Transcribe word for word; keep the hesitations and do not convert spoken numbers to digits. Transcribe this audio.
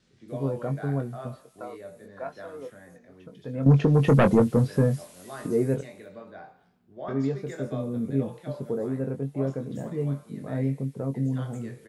tipo de campo igual, entonces estaba como en mi casa y había mucho, tenía mucho, mucho patio, entonces, y de ahí de, yo vivía cerca como de un río, entonces por ahí de repente iba a caminar y ahí había encontrado como unos hongos.